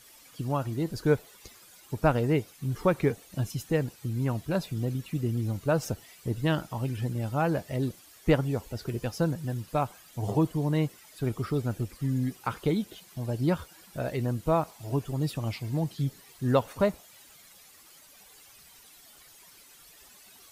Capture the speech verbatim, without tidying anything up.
qui vont arriver, parce que faut pas rêver. Une fois qu'un système est mis en place, une habitude est mise en place, eh bien, en règle générale, elle perdure, parce que les personnes n'aiment pas retourner sur quelque chose d'un peu plus archaïque, on va dire, euh, et n'aiment pas retourner sur un changement qui leur ferait